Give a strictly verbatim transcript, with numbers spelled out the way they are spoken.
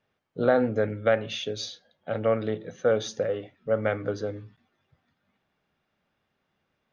Landon vanishes, and only Thursday remembers him.